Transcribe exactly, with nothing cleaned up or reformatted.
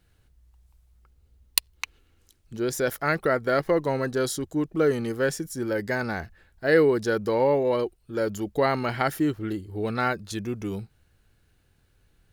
Joseph Ankra de eƒe gɔmedze suku kple university le Ghana eye wòdze dɔwɔwɔ le dukɔa me hafi ʋli ho na dziɖuɖu.